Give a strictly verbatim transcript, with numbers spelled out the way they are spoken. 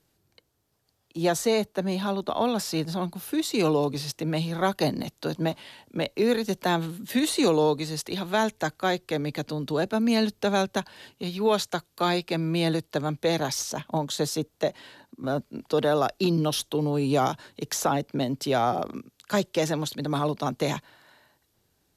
Ja se, että me ei haluta olla siitä, se on kuin fysiologisesti meihin rakennettu. Että me, me yritetään fysiologisesti ihan välttää kaikkea, mikä tuntuu epämiellyttävältä ja juosta kaiken miellyttävän perässä. Onko se sitten todella innostunut ja excitement ja kaikkea semmoista, mitä me halutaan tehdä.